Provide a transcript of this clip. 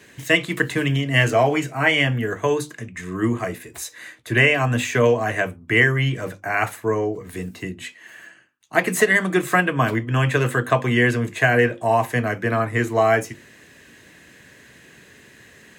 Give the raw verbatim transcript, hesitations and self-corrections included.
Thank you for tuning in. As always, I am your host, Drew Heifetz. Today on the show, I have Barry of Afro Vintage. I consider him a good friend of mine. We've known each other for a couple years and we've chatted often. I've been on his lives.